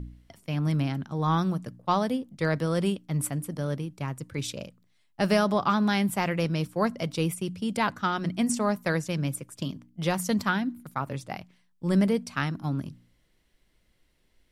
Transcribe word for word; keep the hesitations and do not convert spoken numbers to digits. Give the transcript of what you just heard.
Family Man, along with the quality, durability, and sensibility dads appreciate. Available online Saturday, May fourth at j c p dot com and in-store Thursday, May sixteenth, just in time for Father's Day. Limited time only.